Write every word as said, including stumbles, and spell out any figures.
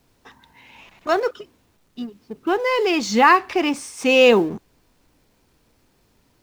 Quando que isso, quando ele já cresceu